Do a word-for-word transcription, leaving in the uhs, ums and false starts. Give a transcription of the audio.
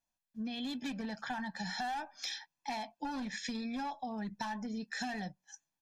Nei libri delle cronache Her è o il figlio o il padre di Caleb.